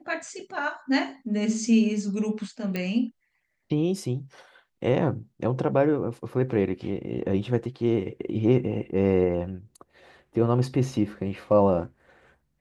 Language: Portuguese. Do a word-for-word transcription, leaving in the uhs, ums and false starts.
participar, né, desses grupos também. Sim, sim. É, é um trabalho, eu falei pra ele que a gente vai ter que re- é, é, ter um nome específico, a gente fala.